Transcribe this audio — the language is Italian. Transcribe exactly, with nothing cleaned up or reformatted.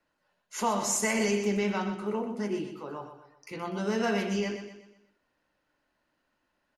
Forse lei temeva ancora un pericolo, che non doveva venir